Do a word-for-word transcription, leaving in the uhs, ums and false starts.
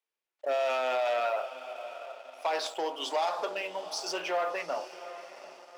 Uh, faz todos lá, também não precisa de ordem não.